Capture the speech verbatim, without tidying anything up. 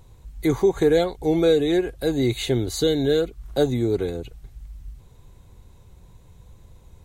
Ikukra umarir ad yekcem s anar ad yurar.